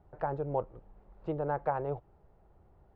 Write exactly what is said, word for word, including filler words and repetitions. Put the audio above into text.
การจนหมดจินตนาการใน